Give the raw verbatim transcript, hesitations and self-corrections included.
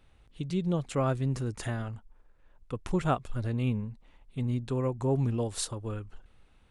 He did not drive into the town, but put up at an inn in the Dorogomilov suburb.